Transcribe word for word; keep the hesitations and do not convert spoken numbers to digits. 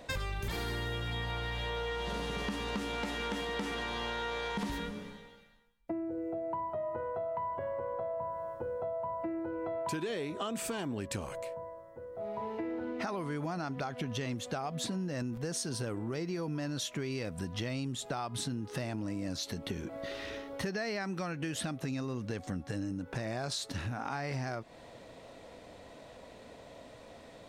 Today on Family Talk. Hello, everyone. I'm Doctor James Dobson, and this is a radio ministry of the James Dobson Family Institute. Today, I'm going to do something a little different than in the past. I have